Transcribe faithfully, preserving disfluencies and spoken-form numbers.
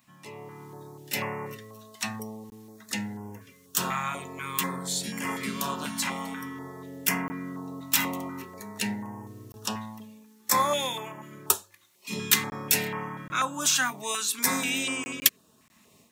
I know, sick of you all the time. Oh, I wish I was me.